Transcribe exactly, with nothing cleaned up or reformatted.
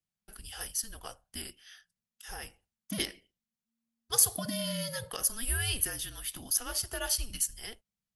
逆に、はい、そういうのがあって、はい。で、まあ、そこで、なんか、その ユーエーイー 在住の人を探してたらしいんですね。